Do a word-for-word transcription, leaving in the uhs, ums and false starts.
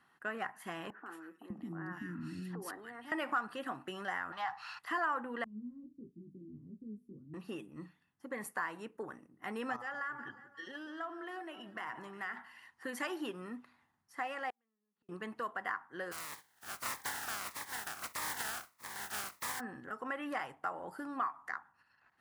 ก็อยากแชร์ให้ฟังนิดนึงว่าสวนเนี่ยถ้าในความคิดของปิ๊งแล้วเนี่ยถ้าเราดูแลสุดจริงๆก็คือสวนหินที่เป็นสไตล์ญี่ปุ่นอันนี้มันก็ล่ำล่มลื่นในอีกแบบนึงนะคือใช้หินใช้อะไรหินเป็นตัวประดับเลยแล้วก็ไม่ได้ใหญ่โตซึ่งเหมาะกับ